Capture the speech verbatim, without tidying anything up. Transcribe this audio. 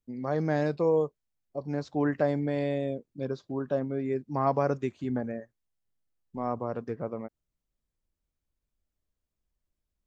भाई मैंने तो अपने स्कूल टाइम में मेरे स्कूल टाइम में ये महाभारत देखी मैंने। महाभारत देखा था मैं।